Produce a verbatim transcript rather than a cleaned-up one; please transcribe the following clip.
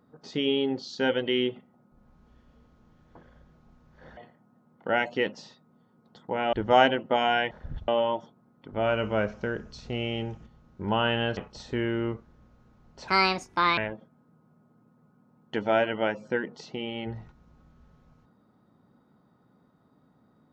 fourteen seventy bracket twelve divided by twelve divided by thirteen minus two times five divided by thirteen